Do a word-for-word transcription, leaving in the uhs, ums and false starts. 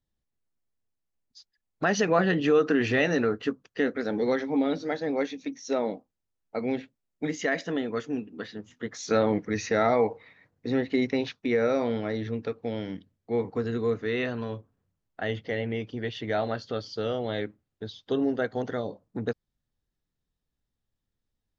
Mas você gosta de outro gênero? Tipo, que, por exemplo, eu gosto de romance, mas também gosto de ficção. Alguns policiais também, eu gosto muito, bastante de ficção policial. Principalmente que ele tem espião, aí junta com co- coisa do governo. Aí eles querem meio que investigar uma situação, aí todo mundo vai contra uma pessoa.